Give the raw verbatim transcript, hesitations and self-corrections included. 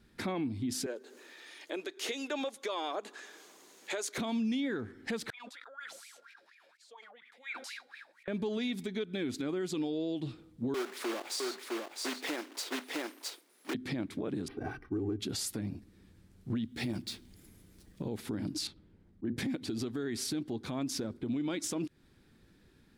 Come, he said, and the kingdom of God has come near, has come to earth. So repent and believe the good news. Now there's an old word for us. Word for us. Repent, repent. Repent, what is that religious thing? Repent. Oh, friends, repent is a very simple concept, and we might sometimes